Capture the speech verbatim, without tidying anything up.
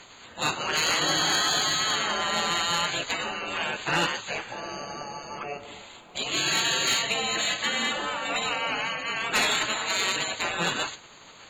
وأولئك هم الفاسقون إلا الذين تابوا من بعد ذلك